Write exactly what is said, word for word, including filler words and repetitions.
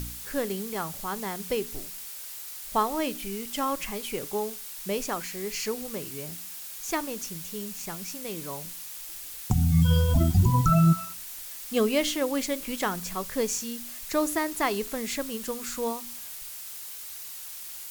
克林两华男被捕。环卫局招铲雪工，每小时十五美元。下面请听详细内容。纽约市卫生局长乔克西周三在一份声明中说，